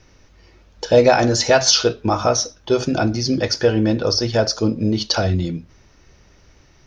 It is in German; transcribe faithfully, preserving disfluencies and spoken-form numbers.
Träger eines Herzschrittmachers dürfen an diesem Experiment aus Sicherheitsgründen nicht teilnehmen.